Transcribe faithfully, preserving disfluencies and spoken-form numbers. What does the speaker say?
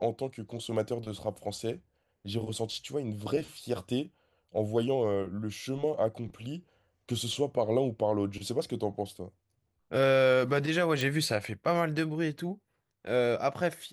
en tant que consommateur de ce rap français, j'ai ressenti, tu vois, une vraie fierté en voyant euh, le chemin accompli, que ce soit par l'un ou par l'autre. Je sais pas ce que t'en penses, toi. Euh, bah déjà, ouais, j'ai vu, ça a fait pas mal de bruit et tout. Euh, après, fi-